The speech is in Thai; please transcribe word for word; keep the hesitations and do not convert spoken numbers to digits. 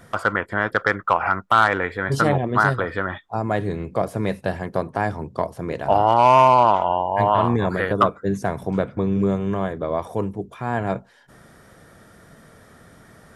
เกาะเสม็ดใช่ไหมจะเป็นเกาะทางใต้เลยใช่ไหมไม่ใช่สงบมาครับไม่ใช่ครับกเลยใช่ไหมอ่าหมายถึงเกาะเสม็ดแต่ทางตอนใต้ของเกาะเสม็ดอะอ๋อครับอ๋อทางตอนเหนืโอเคต้อง อมันจะแบบเป็นสังคมแบบเมืองเมืองหน่อยแบบว่าคนพลุกพล่านครับ